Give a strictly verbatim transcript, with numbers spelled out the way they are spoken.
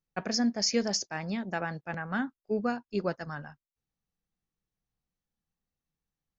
Representació d'Espanya davant Panamà, Cuba i Guatemala.